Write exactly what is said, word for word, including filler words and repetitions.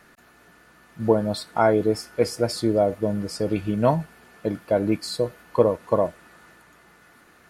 Buenos Aires es la ciudad donde se originó el calipso cro-cro.